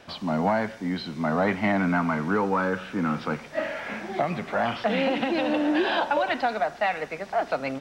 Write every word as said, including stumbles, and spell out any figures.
My wife, the use of my right hand, and now my real wife. You know, it's like, I'm depressed. I want to talk about Saturday because that's something